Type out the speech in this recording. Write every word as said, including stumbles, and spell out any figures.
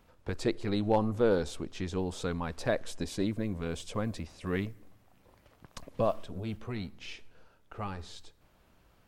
particularly one verse, which is also my text this evening, verse twenty-three. But we preach Christ